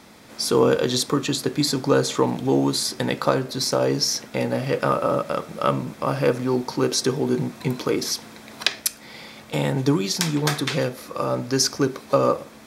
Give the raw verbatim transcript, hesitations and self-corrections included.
So I, I just purchased a piece of glass from Lowe's and I cut it to size, and I, ha uh, um, I have little clips to hold it in, in place. And the reason you want to have uh, this clip uh,